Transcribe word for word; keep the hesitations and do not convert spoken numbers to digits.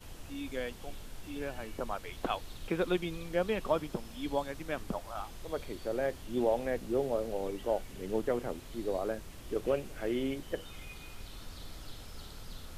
啲嘅公司咧係收埋眉頭。其實裏邊有咩改變同以往有啲咩唔同啊？咁啊，其實咧以往咧，如果我喺外國嚟澳洲投資嘅話咧，若果喺一